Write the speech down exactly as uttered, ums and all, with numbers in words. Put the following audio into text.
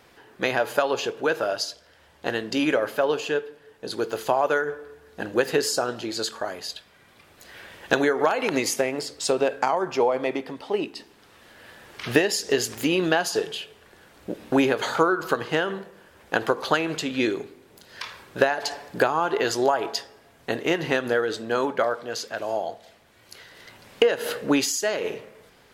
may have fellowship with us, and indeed our fellowship is with the Father and with His Son, Jesus Christ. And we are writing these things so that our joy may be complete. This is the message we have heard from Him and proclaimed to you, that God is light, and in Him there is no darkness at all. If we say